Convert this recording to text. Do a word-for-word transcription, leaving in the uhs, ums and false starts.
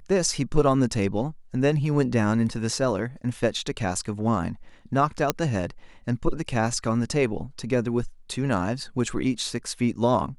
This he put on the table, and then he went down into the cellar and fetched a cask of wine, knocked out the head, and put the cask on the table, together with two knives, which were each six feet long.